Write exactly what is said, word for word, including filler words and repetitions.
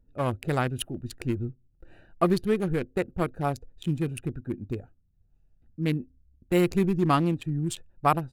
og kaleidoskopisk klippet. Og hvis du ikke har hørt den podcast, synes jeg, du skal begynde der. Men da jeg klippede de mange interviews, var der